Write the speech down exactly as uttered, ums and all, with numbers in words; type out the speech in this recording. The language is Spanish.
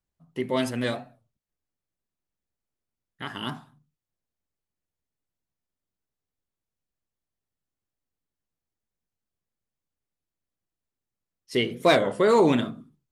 Tipo encendedor. Ajá. Sí, fuego, fuego uno.